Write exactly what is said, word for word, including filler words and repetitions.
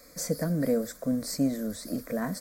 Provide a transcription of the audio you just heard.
Ser tan breus, concisos i clars